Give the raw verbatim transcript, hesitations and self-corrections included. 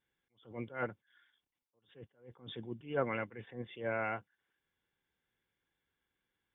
Vamos a contar por sexta vez consecutiva con la presencia